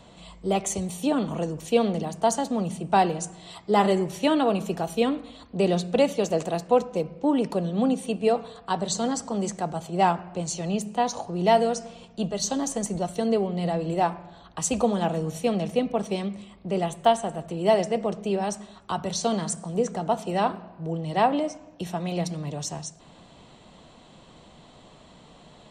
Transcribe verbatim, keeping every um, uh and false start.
la exención o reducción de las tasas municipales, la reducción o bonificación de los precios del transporte público en el municipio a personas con discapacidad, pensionistas, jubilados y personas en situación de vulnerabilidad, así como la reducción del cien por ciento de las tasas de actividades deportivas a personas con discapacidad, vulnerables y familias numerosas.